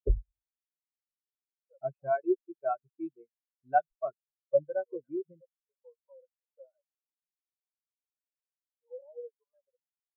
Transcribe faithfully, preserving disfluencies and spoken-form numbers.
आषाढ़ी एकादशी ਦੇ ਲਗਭਗ ਪੰਦਰਾਂ ਤੋਂ ਵੀਹ ਦਿਨ